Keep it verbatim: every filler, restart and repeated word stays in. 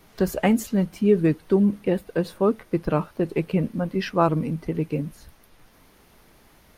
Das einzelne Tier wirkt dumm, erst als Volk betrachtet erkennt man die Schwarmintelligenz.